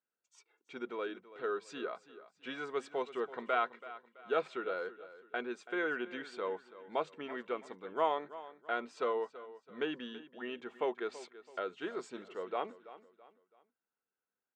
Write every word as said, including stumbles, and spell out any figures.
to the delayed parousia. Jesus was supposed to have come back yesterday, and his failure to do so must mean we've done something wrong, and so maybe we need to focus, as Jesus seems to have done,